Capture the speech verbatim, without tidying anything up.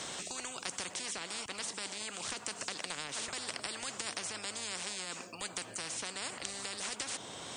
يكون التركيز عليه بالنسبة لمخطط الإنعاش. المدة الزمنية هي مدة سنة. الهدف